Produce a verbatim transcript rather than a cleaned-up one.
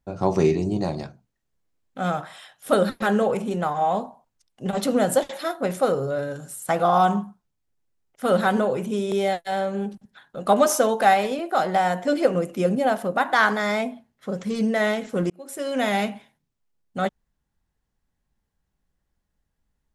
Khẩu vị thì như nào nhỉ? Ờ, phở Hà Nội thì nó nói chung là rất khác với phở ờ, Sài Gòn. Phở Hà Nội thì ờm, có một số cái gọi là thương hiệu nổi tiếng như là phở Bát Đàn này, phở Thìn này, phở Lý Quốc Sư này. Nói